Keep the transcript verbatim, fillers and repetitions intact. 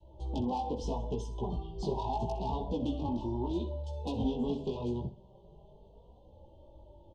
and lack of self-discipline. So help him become great at handling failure.